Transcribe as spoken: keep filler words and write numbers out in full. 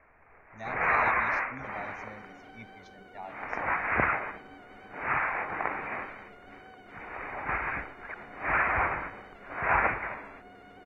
Lernte er die Spielweise des üblichen Jagers.